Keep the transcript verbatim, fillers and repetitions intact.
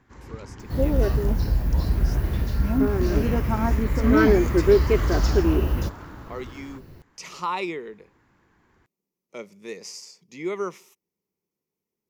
for us to give on this thing. Are you tired of this? Do you ever